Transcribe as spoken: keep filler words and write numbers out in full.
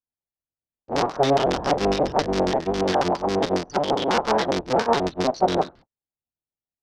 وخير الهدي هدي نبينا محمد صلى الله عليه وآله وسلم